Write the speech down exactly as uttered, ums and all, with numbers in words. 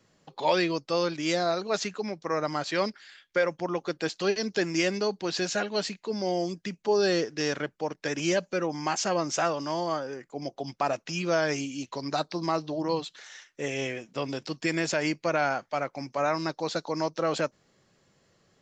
código todo el día, algo así como programación, pero por lo que te estoy entendiendo, pues es algo así como un tipo de, de reportería, pero más avanzado, ¿no? Eh, como comparativa y, y con datos más duros, eh, donde tú tienes ahí para, para comparar una cosa con otra, o sea,